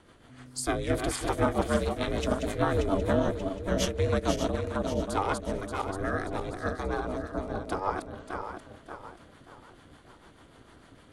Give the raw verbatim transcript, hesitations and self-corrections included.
So you have to flip it over the image, or if you're on mobile, there should be like a little purple dot in the corner, and then you click on that dot, dot, dot.